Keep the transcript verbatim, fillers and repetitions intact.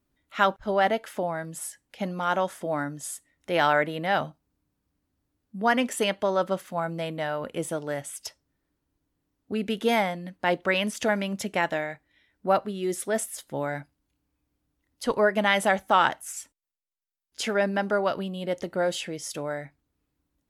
How poetic forms can model forms they already know. One example of a form they know is a list. We begin by brainstorming together what we use lists for: to organize our thoughts, to remember what we need at the grocery store,